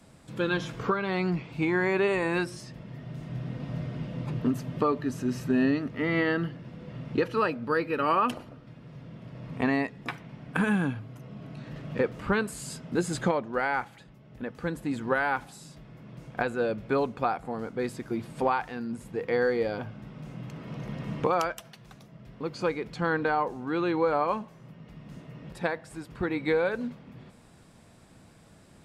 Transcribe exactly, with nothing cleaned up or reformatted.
Finished printing, here it is. Let's focus this thing, and you have to like break it off, and it it prints. This is called raft, and it prints these rafts as a build platform. It basically flattens the area, but looks like it turned out really well. Text is pretty good.